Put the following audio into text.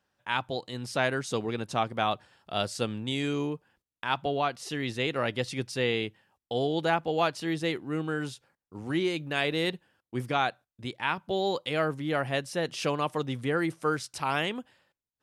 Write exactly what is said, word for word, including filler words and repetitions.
Apple Insider. So we're going to talk about uh, some new Apple Watch Series eight, or I guess you could say old Apple Watch Series eight rumors reignited. We've got the Apple A R V R headset shown off for the very first time.